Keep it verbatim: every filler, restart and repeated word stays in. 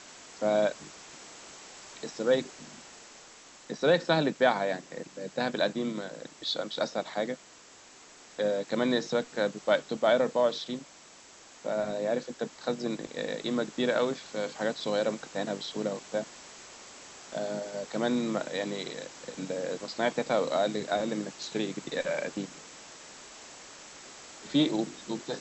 فالسبائك السبائك سهل تبيعها، يعني الذهب القديم مش مش اسهل حاجه. آه، كمان السبائك بتبقى بتبقى عيار أربعة وعشرين، فيعرف انت بتخزن آه، قيمه كبيره قوي في في حاجات صغيره ممكن تعينها بسهوله وبتاع. آه، كمان م- يعني المصنعيه بتاعتها اقل اقل من انك تشتري جديد- قديم. وفي وب- وبتس